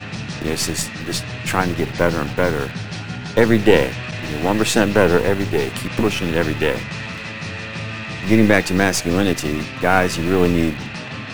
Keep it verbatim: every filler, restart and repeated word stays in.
You know, it's just, just trying to get better and better every day. You know, one percent better every day. Keep pushing it every day. Getting back to masculinity, guys, you really need